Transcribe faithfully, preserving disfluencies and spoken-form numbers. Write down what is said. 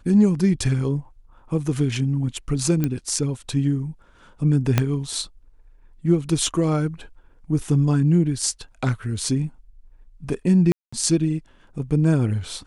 In your detail of the vision which presented itself to you amid the hills, you have described, with the minutest accuracy, the Indian city of Benares,